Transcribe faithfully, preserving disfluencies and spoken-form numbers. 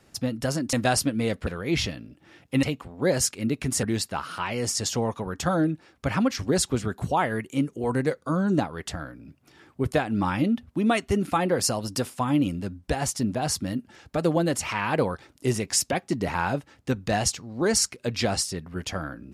doesn't investment may have consideration and take risk into consideration the highest historical return, but how much risk was required in order to earn that return. With that in mind, we might then find ourselves defining the best investment by the one that's had or is expected to have the best risk-adjusted return.